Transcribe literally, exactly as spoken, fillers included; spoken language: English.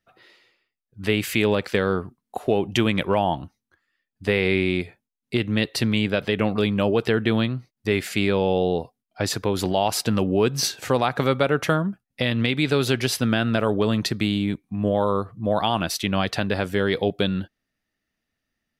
they feel like they're, quote, doing it wrong. They admit to me that they don't really know what they're doing. They feel, I suppose, lost in the woods, for lack of a better term. And maybe those are just the men that are willing to be more more honest. You know, I tend to have very open